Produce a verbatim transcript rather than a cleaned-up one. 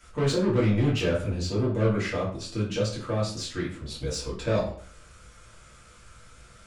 Of course, everybody knew Jeff and his little barber shop that stood just across the street from Smith's Hotel.